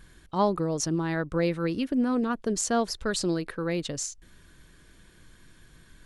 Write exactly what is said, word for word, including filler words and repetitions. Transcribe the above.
All girls admire bravery even though not themselves personally courageous.